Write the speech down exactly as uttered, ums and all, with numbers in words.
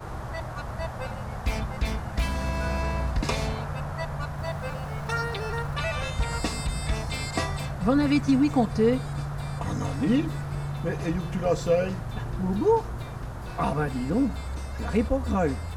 J'en avais dit oui compter. Ah non, mais Mais et d'où tu l'enseigne? Au bout. Ah ben dis donc, je n'arrive pas cru.